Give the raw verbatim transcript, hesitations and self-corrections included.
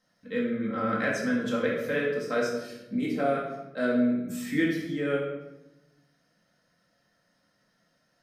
im äh, Ads Manager wegfällt. Das heißt, Meta ähm, führt hier